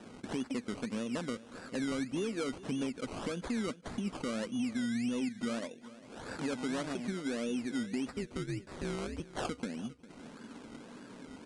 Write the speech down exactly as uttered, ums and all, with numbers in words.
Christmas or something, I don't remember. And the idea was to make essentially a pizza using no dough. What the recipe was, it was basically chicken,